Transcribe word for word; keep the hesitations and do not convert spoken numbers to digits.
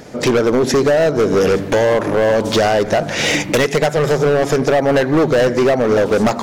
estilos de música, desde el pop, rock, jazz y tal. En este caso nosotros nos centramos en el blues, que es, digamos, lo que más